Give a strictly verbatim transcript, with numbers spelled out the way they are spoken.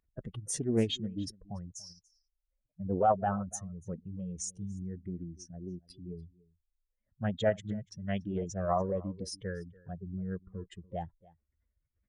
that the consideration of these points and the well-balancing of what you may esteem your duties I leave to you. My judgment and ideas are already disturbed by the near approach of death,